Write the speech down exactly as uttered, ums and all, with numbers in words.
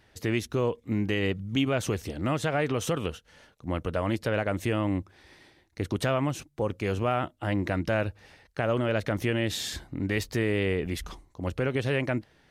Este disco de Viva Suecia. No os hagáis los sordos, como el protagonista de la canción que escuchábamos, porque os va a encantar cada una de las canciones de este disco. Como espero que os haya encantado